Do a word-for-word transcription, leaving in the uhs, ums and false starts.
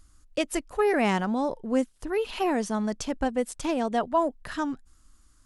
It's a queer animal with three hairs on the tip of its tail that won't come